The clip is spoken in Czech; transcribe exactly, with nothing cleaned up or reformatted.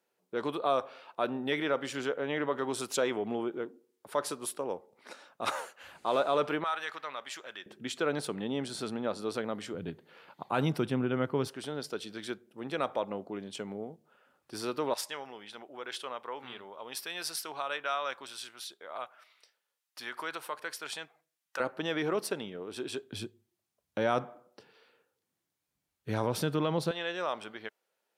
Jako to, a, a někdy napíšu, že někdy pak jako se třeba jí omluvit. Fakt se to stalo. A, ale, ale primárně jako tam napíšu edit. Když teda něco měním, že se změnila situace, tak napíšu edit. A ani to těm lidem jako ve skutečnosti nestačí, takže oni tě napadnou kvůli něčemu, ty se za to vlastně omluvíš, nebo uvedeš to na pravou míru a oni stejně se s tou hádají dál, jako že jsi prostě, a ty, jako je to fakt tak strašně trapně vyhrocený, jo, že, že, že a já já vlastně tohle moc ani nedělám, že bych